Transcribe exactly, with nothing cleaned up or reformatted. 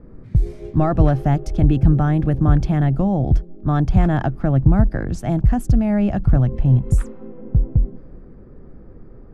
Marble effect can be combined with Montana Gold, Montana acrylic markers, and customary acrylic paints.